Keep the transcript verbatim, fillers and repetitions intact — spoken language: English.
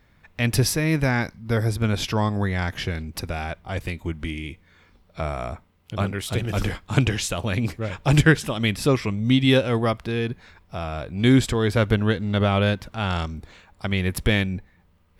And to say that there has been a strong reaction to that, I think would be uh, an un- understatement. Under, underselling. Right. Undersell- I mean, social media erupted. Uh, news stories have been written about it. Um, I mean, it's been